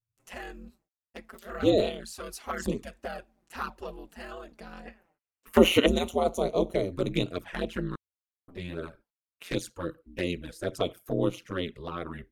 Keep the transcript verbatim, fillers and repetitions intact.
ten picks around yeah. there, so it's hard so, to get that top-level talent guy. For sure, and that's why it's like, okay, but again, of Hatcher, Modena, Kispert, Davis, that's like four straight lottery